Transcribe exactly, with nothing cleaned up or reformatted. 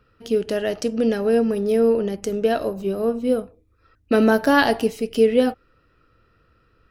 kiutaratibu na wewe mwenyewe unatembea ovyo ovyo? Mama kaa akifikiria